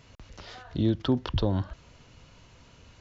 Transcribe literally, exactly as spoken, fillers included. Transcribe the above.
ютуб том